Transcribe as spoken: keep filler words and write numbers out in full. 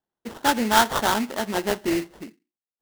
इसका दिमाग शांत और नज़र तेज थी।